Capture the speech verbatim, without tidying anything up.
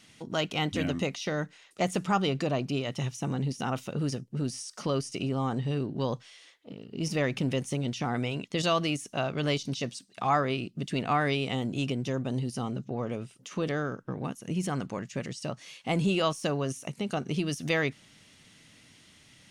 like enter yeah. the picture. That's a, probably a good idea to have someone who's not a who's a, who's close to Elon, who will. He's very convincing and charming. There's all these uh, relationships Ari between Ari and Egan Durbin, who's on the board of Twitter or what's he's on the board of Twitter still, and he also was I think on he was very